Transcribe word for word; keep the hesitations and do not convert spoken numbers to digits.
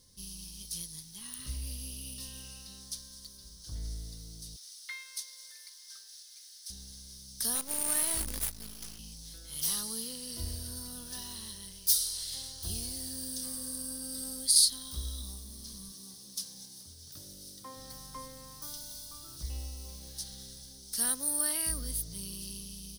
in the night. Come away with me and I will write you a song. Come away with me.